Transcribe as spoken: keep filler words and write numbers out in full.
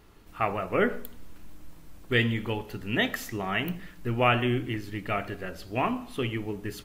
However, when you go to the next line, the value is regarded as one, so you will display